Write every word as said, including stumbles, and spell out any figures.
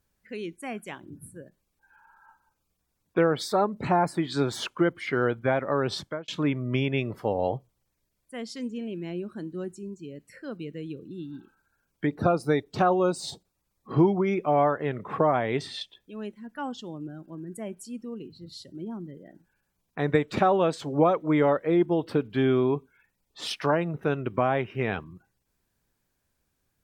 可以再讲一次。There are some passages of Scripture that are especially meaningful. 在圣经里面有很多经节特别的有意义。Because they tell us who we are in Christ. 因为它告诉我们我们在基督里是什么样的人。And they tell us what we are able to do strengthened by Him.